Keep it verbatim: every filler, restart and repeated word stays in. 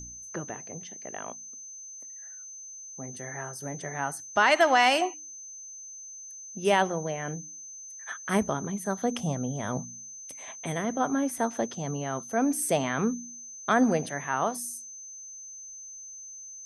go back and check it out. Winter House, Winter House. By the way, yeah, Luann, I bought myself a cameo. And I bought myself a cameo from Sam on Winter House.